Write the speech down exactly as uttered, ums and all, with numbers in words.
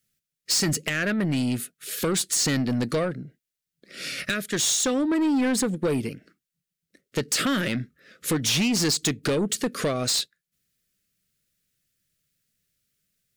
since Adam and Eve first sinned in the garden. After so many years of waiting, the time for Jesus to go to the cross